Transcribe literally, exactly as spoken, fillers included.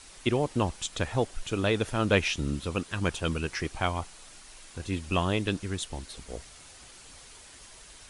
It ought not to help to lay the foundations of an amateur military power that is blind and irresponsible.